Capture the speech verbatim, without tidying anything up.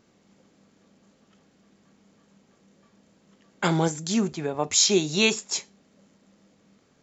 а мозги у тебя вообще есть